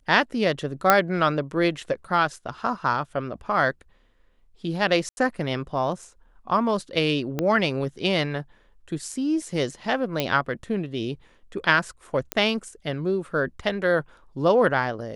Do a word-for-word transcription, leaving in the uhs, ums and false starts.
At the edge of the garden, on the bridge that crossed the ha-ha from the park, he had a second impulse, almost a warning within, to seize his heavenly opportunity to ask for thanks and move her tender lowered eyelid